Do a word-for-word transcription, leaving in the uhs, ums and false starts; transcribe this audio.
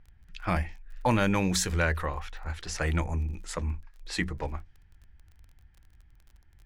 Hi. On a normal civil aircraft, I have to say, not on some super bomber.